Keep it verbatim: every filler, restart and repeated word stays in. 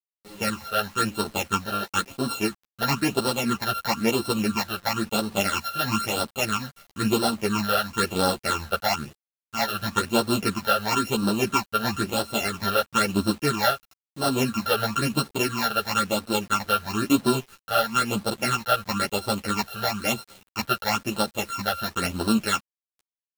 dan sampai ke Katedral Eksekutif, menuju kepada meneruskan merusak menjadi panitan para ekstrem di Jawa Tengah menjelang pemilihan federal tahun depan. Hal itu terjadi ketika Morrison mengutuk pengunjuk rasa anti-lockdown di Syria, namun juga mengkritik Premier kepada bagian kategori itu karena mempertahankan pembatasan covid sembilan belas ketika tingkat vaksinasi telah meningkat.